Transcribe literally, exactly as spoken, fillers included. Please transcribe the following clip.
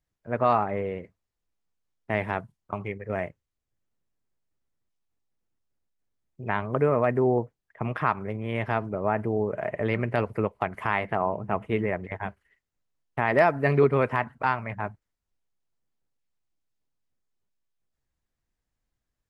แล้วก็ไอใช่ครับฟังเพลงไปด้วยหนังก็ด้วยแบบว่าดูขำๆอะไรเงี้ยครับแบบว่าดูอะไรมันตลกตลกผ่อนคลายเสาร์เสาร์อาที่เหลือมเนี่ยครับใช่แล้วแบบยังดูโทรทัศน์บ้างไหมครับ